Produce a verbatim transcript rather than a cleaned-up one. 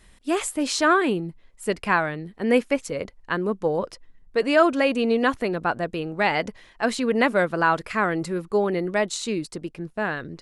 Yes, they shine, said Karen, and they fitted, and were bought. But the old lady knew nothing about their being red, else she would never have allowed Karen to have gone in red shoes to be confirmed.